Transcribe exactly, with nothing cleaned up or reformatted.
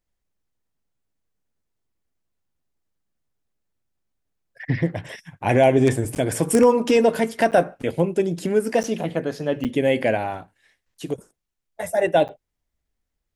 あるあるですね。なんか卒論系の書き方って本当に気難しい書き方しないといけないから、結構、失敗された。